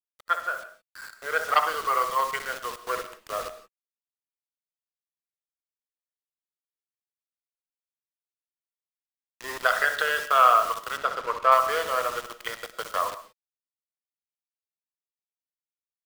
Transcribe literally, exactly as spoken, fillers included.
Eres rápido, pero no tienes los cuerpos, claro. ¿Y la gente esa, los treinta, se portaban bien o eran de tus clientes pesados?